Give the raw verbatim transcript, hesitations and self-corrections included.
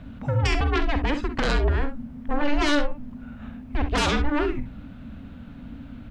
ผมจะมาจากราชการนะรู้หรือยังหยุดยาวด้วย